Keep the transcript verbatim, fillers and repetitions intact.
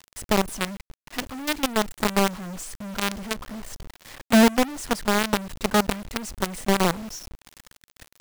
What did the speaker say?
Spencer had already left the Low House and gone to Hillcrest, and the menace was well enough to go back to his place in the Lowes.